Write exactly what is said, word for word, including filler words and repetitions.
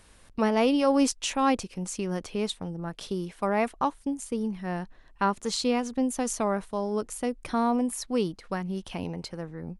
My lady always tried to conceal her tears from the Marquis, for I have often seen her, after she has been so sorrowful, look so calm and sweet when he came into the room.